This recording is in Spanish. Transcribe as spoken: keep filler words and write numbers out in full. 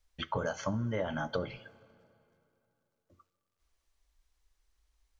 El corazón de Anatolia.